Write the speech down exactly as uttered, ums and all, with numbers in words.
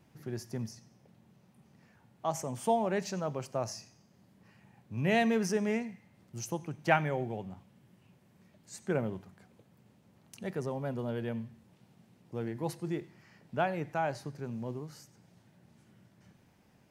филистимци. А Самсон рече на баща си: не ме вземи, защото тя ми е угодна. Спираме до тук. Нека за момент да наведем глави. Господи, дай ни и тая сутрин мъдрост